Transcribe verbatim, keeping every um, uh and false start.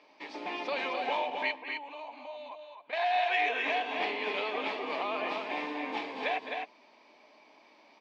So you won't be blue no more. Baby, let me love.